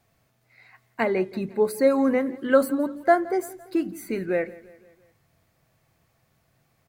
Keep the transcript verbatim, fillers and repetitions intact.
Al equipo se unen los mutantes Quicksilver.